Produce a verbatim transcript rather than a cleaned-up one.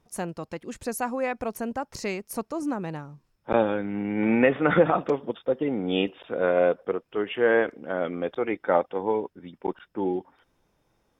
procento. Teď už přesahuje procenta tři. Co to znamená? Neznamená to v podstatě nic, protože metodika toho výpočtu